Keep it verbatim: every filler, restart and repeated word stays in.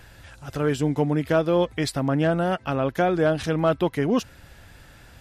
A través de un comunicado esta mañana al alcalde Ángel Mato, que busca